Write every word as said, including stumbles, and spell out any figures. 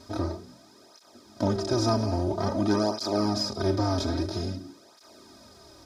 Pojďte za mnou a udělám z vás rybáře lidí.